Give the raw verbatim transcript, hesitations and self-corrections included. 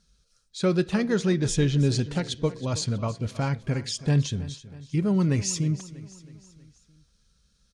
So the Tankersley decision is a textbook lesson about the fact that extensions, even when they seem